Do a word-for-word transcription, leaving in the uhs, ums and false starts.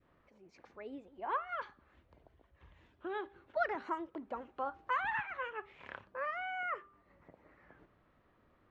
Because he's crazy. Ah! Huh? What a humpa dumpa. Ah! Ah!